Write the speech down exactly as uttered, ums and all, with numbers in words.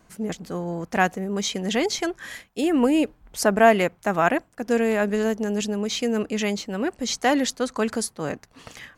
между тратами мужчин и женщин, и мы собрали товары, которые обязательно нужны мужчинам и женщинам, и посчитали, что сколько стоит.